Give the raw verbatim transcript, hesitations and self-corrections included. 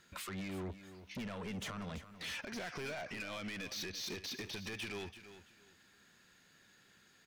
for you, you know, internally? Exactly that. You know, I mean, it's it's it's it's a digital